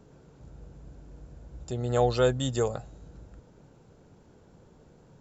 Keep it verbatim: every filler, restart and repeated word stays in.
ты меня уже обидела